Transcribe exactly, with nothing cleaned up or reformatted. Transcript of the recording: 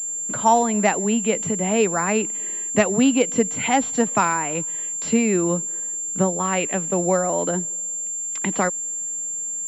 calling that we get today, right? That we get to testify to the light of the world. It's our